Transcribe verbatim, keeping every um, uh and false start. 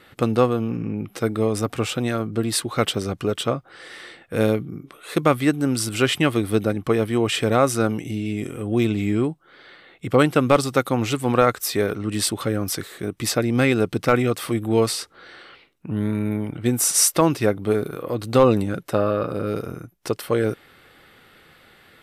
pędowym tego zaproszenia byli słuchacze Zaplecza. Chyba w jednym z wrześniowych wydań pojawiło się Razem i Will You. I pamiętam bardzo taką żywą reakcję ludzi słuchających. Pisali maile, pytali o twój głos. Więc stąd jakby oddolnie ta, to twoje